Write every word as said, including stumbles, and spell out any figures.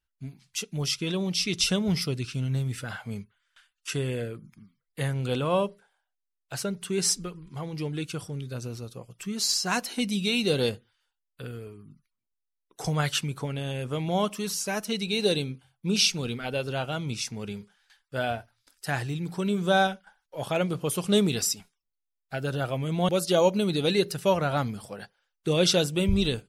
مشکلمون چیه؟ چمون شده که اینو نمیفهمیم که انقلاب اصلا توی س... همون جمله که خوندید از حضرت آقا توی سطح دیگه ای داره کمک میکنه و ما توی سطح دیگه ای داریم میشمریم، عدد رقم میشمریم و تحلیل میکنیم و آخرام به پاسخ نمیرسیم. عدد رقمای ما باز جواب نمیده ولی اتفاق رقم میخوره. داعش از بین میره،